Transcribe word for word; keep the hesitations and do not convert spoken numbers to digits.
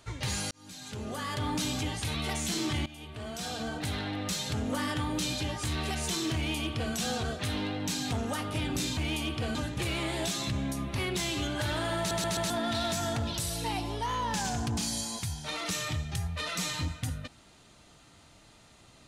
So why don't we just kiss and make up? Why don't we just kiss and make up? Why can't we think of a gift and make love? Make love.